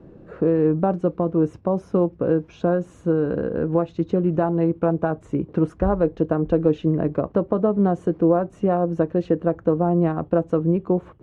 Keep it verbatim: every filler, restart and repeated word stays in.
w bardzo podły sposób przez właścicieli danej plantacji truskawek czy tam czegoś innego. To podobna sytuacja w zakresie traktowania pracowników